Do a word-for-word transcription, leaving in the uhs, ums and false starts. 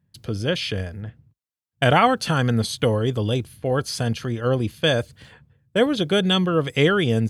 position. At our time in the story, the late fourth century, early fifth, there was a good number of Arians